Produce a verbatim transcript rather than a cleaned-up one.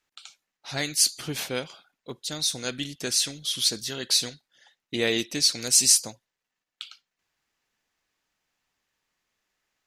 Heinz Prüfer obtient son habilitation sous sa direction et a été son assistant.